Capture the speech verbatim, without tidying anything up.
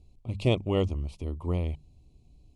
I can't wear them if they're gray.